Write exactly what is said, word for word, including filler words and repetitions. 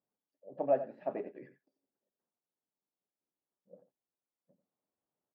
お友達と喋るという。